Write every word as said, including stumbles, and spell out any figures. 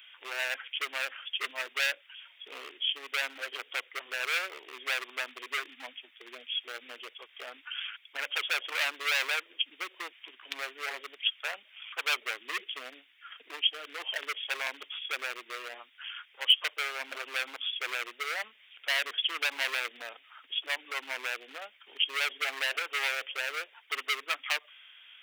va kemada suvdan najot topganlari o'zlari bilan birga iymon keltirgan kishilar najot topgan. Mana Qasasul Anbiyolar juda ko'p turkumlarga yozilib chiqqan xabarlar, lekin o'sha Nuh alayhissalomning qissalarida ham, boshqa payg'ambarlarning qissalarida ham tarixchi ulamolarni, islom ulamolarini o'sha yozganlari, rivoyatlari bir-biridan farq